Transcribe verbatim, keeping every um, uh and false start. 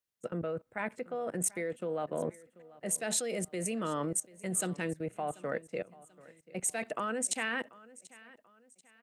on both practical and spiritual levels, especially as busy moms, and sometimes we fall short too. Expect honest chat,